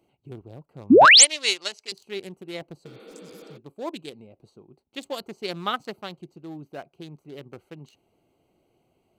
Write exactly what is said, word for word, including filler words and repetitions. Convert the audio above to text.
You're welcome. But anyway, let's get straight into the episode. Before we get in the episode, just wanted to say a massive thank you to those that came to the Edinburgh Fringe